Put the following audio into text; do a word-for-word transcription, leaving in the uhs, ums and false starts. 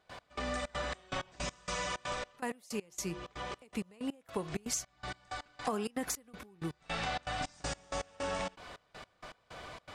Παρουσίαση. Επιμέλεια εκπομπής Ολίνα Ξενοπούλου.